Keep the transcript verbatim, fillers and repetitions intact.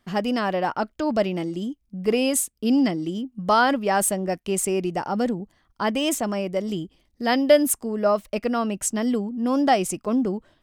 ಹದಿನಾರರ ಅಕ್ಟೋಬರಿನಲ್ಲಿ grace ಇನ್‌ನಲ್ಲಿ bar ವ್ಯಾಸಂಗಕ್ಕೆ ಸೇರಿದ ಅವರು ಅದೇ ಸಮಯದಲ್ಲಿ ಲಂಡನ್ ಸ್ಕೂಲ್ ಆಫ್ ಎಕನಾಮಿಕ್ಸ್‌ನಲ್ಲೂ ನೋಂದಾಯಿಸಿಕೊಂಡು